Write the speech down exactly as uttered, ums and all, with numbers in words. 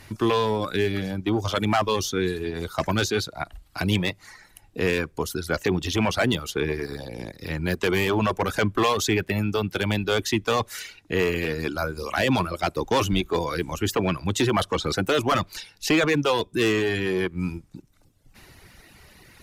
ejemplo, eh, dibujos animados eh, japoneses, anime, eh, pues desde hace muchísimos años. Eh, en E T V uno, por ejemplo, sigue teniendo un tremendo éxito eh, la de Doraemon, el gato cósmico. Hemos visto, bueno, muchísimas cosas. Entonces, bueno, sigue habiendo... Eh,